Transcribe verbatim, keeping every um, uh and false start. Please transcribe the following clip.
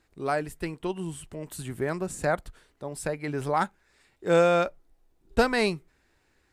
Lá eles têm todos os pontos de venda, certo? Então segue eles lá. Uh, também,